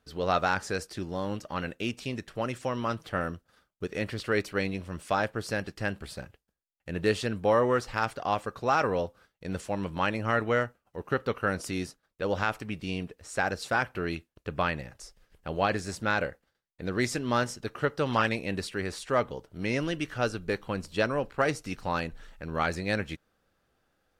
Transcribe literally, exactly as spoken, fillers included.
will have access to loans on an eighteen to twenty-four month term with interest rates ranging from five percent to ten percent. In addition, borrowers have to offer collateral in the form of mining hardware or cryptocurrencies that will have to be deemed satisfactory to Binance. Now, why does this matter? In the recent months, the crypto mining industry has struggled, mainly because of Bitcoin's general price decline and rising energy.